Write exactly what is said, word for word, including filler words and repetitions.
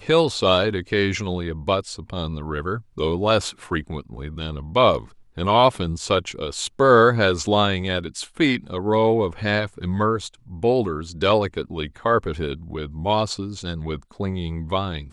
Hillside occasionally abuts upon the river, though less frequently than above, and often such a spur has lying at its feet a row of half-immersed boulders delicately carpeted with mosses and with clinging vines.